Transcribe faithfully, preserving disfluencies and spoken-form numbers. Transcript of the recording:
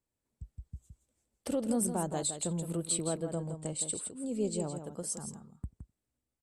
Trudno zbadać, czemu wróciła do domu teściów, nie wiedziała tego sama.